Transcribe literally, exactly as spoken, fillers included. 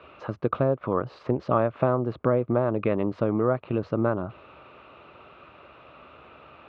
has declared for us, since I have found this brave man again in so miraculous a manner.